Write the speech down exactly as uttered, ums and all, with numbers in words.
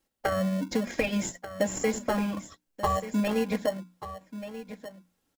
um, to face the system of many different of many different